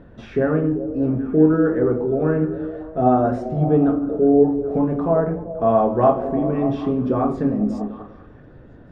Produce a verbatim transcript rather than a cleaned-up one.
Sharon, Ian Porter, Eric Lauren, uh, Stephen Cornicard, uh, Rob Freeman, Shane Johnson, and